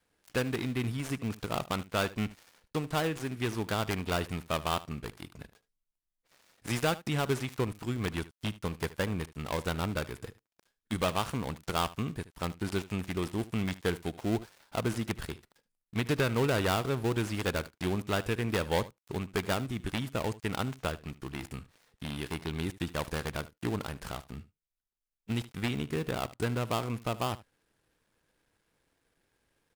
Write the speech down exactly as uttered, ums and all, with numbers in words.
Stände in den hiesigen Strafanstalten, zum Teil sind wir sogar den gleichen Verwahrten begegnet. Sie sagt, sie habe sich schon früh mit Justiz und Gefängnissen auseinandergesetzt. Überwachen und Strafen des französischen Philosophen Michel Foucault habe sie geprägt. Mitte der Nullerjahre wurde sie Redaktionsleiterin der W O Z und begann die Briefe aus den Anstalten zu lesen, die regelmäßig auf der Redaktion eintrafen. Nicht wenige der Absender waren verwahrt.